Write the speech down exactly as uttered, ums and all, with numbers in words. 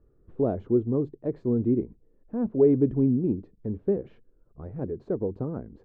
Flesh was most excellent eating, halfway between meat and fish. I had it several times.